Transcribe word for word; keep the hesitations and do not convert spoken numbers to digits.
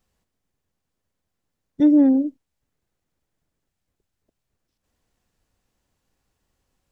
อือหือ